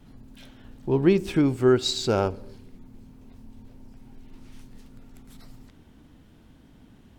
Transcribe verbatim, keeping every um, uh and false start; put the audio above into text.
We'll read through verse uh,